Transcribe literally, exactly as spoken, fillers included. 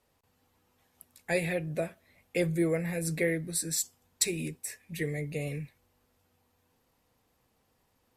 I had the "everyone has Gary Busey's teeth" dream again.